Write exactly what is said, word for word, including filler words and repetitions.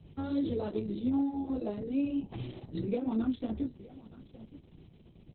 J'ai la région, l'année. Je regarde mon âge, je suis un peu...